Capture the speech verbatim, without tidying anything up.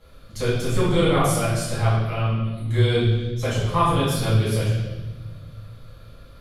To, to feel good about sex, to have um, good sexual confidence, to have good sexual